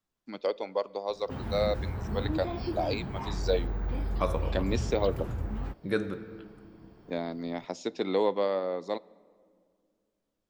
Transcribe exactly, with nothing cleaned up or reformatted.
متعتهم برضه هازارد ده بالنسبة لي كان لعيب ما فيش زيه. حصل كان والله ميسي هازارد. جدا. يعني حسيت اللي هو بقى ظلم